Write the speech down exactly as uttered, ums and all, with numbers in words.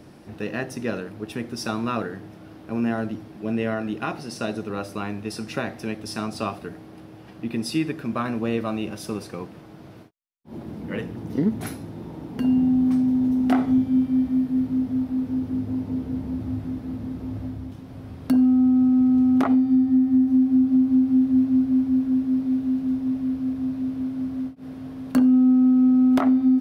if they add together, which make the sound louder, and when they are on the, when they are on the opposite sides of the rest line, they subtract to make the sound softer. You can see the combined wave on the oscilloscope. Ready? Mm-hmm.